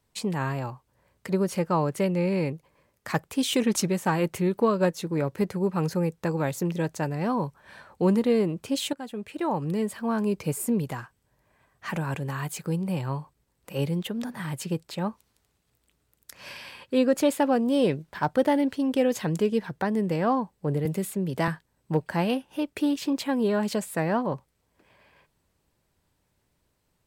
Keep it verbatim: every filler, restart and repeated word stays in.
훨씬 나아요. 그리고 제가 어제는 각 티슈를 집에서 아예 들고 와가지고 옆에 두고 방송했다고 말씀드렸잖아요. 오늘은 티슈가 좀 필요 없는 상황이 됐습니다. 하루하루 나아지고 있네요. 내일은 좀 더 나아지겠죠? 일구칠사 번님, 바쁘다는 핑계로 잠들기 바빴는데요. 오늘은 듣습니다. 모카의 해피 신청이요 하셨어요.